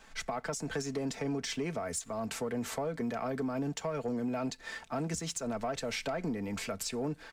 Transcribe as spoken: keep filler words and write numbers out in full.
Sparkassenpräsident Helmut Schleweis warnt vor den Folgen der allgemeinen Teuerung im Land. Angesichts einer weiter steigenden Inflation